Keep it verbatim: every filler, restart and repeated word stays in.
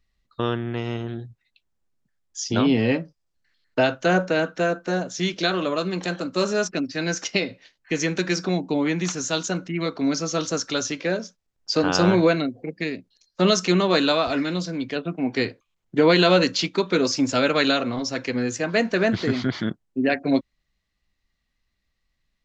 con el, Sí, ¿no? ¿eh? Ta, ta, ta, ta, ta. Sí, claro, la verdad me encantan todas esas canciones que, que siento que es como, como bien dices, salsa antigua, como esas salsas clásicas, son, son muy Ah, buenas. Creo que son las que uno bailaba, al menos en mi caso, como que yo bailaba de chico, pero sin saber bailar, ¿no? O sea, que me decían, vente, vente. Y ya como